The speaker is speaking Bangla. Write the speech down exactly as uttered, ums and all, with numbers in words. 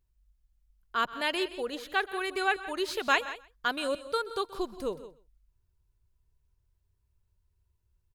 আপনার এই পরিষ্কার করে দেওয়ার পরিষেবায় আমি অত্যন্ত ক্ষুব্ধ।